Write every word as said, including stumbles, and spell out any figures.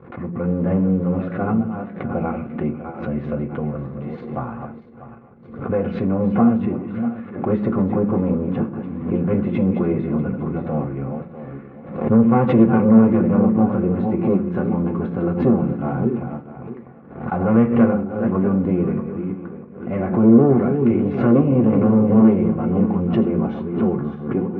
Riprendendo la scala per altezza e salitosa di spalla. Versi non facili, questi con cui comincia il venticinquesimo del Purgatorio. Non facili per noi che abbiamo poca dimestichezza con le costellazioni, alla lettera voglio dire, era quell'ora che il salire non voleva, non concedeva storpio